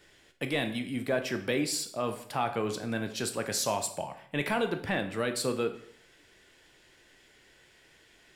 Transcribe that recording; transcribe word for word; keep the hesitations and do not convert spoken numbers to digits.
Again, you, you've got your base of tacos, and then it's just like a sauce bar. And it kind of depends, right? So the